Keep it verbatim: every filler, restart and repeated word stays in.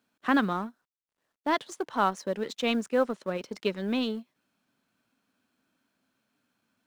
Hannah, that was the password which James Gilverthwaite had given me.